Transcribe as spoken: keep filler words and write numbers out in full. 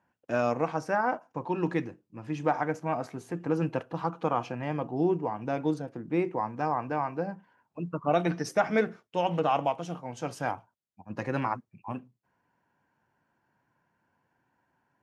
آآ الراحة ساعة، فكُلّه كده، ما فيش بقى حاجة اسمها أصل الست لازم ترتاح أكتر عشان هي مجهود وعندها جوزها في البيت وعندها، وعندها، وعندها، وأنت كراجل تستحمل تقعد بتاع أربعتاشر، خمستاشر ساعة، ما هو أنت كده ما عد ما هو